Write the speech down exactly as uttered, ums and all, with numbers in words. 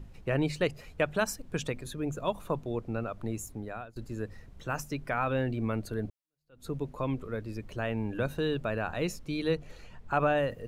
Ja, nicht schlecht. Ja, Plastikbesteck ist übrigens auch verboten dann ab nächstem Jahr. Also diese Plastikgabeln, die man zu den dazu bekommt oder diese kleinen Löffel bei der Eisdiele. Aber